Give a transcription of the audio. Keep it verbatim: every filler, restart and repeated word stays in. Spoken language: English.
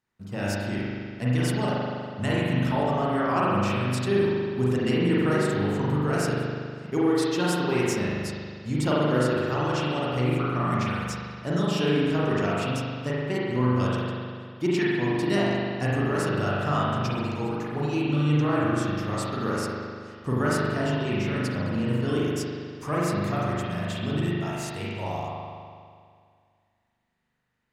Cast Q. And guess what? Now you can call them on your auto insurance too, with the Name Your Price tool from Progressive. It works just the way it sounds. You tell Progressive how much you want to pay for car insurance, and they'll show you coverage options that fit your budget. Get your quote today at Progressive dot com to join the over twenty-eight million drivers who trust Progressive. Progressive Casualty Insurance Company and Affiliates. Price and coverage match limited by state law.